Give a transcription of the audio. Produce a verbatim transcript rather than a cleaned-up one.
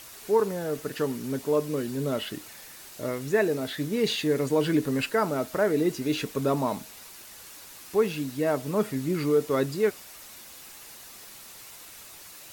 форме, причем накладной, не нашей. Взяли наши вещи, разложили по мешкам и отправили эти вещи по домам. Позже я вновь вижу эту одежду.